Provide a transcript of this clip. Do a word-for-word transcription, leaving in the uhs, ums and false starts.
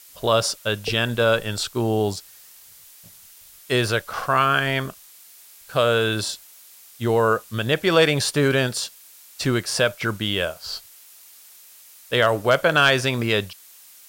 plus agenda in schools is a crime because you're manipulating students to accept your B S. They are weaponizing the